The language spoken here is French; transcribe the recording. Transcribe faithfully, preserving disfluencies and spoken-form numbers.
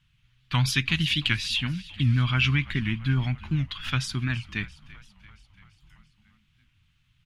Dans ces qualifications, il n'aura joué que les deux rencontres face aux Maltais.